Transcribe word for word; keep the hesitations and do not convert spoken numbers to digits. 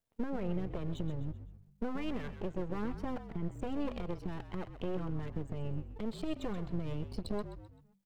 Marina Benjamin. Marina is a writer and senior editor at Aeon magazine, and she joined me to talk